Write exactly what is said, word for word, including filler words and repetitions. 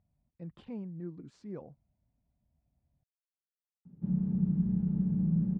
And Cain knew Lucille.